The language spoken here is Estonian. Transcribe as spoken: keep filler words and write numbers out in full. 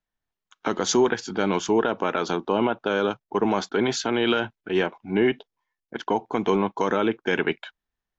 Aga suuresti tänu suurepärasele toimetajale Urmas Tõnissonile leiab nüüd, et kokku on tulnud korralik tervik.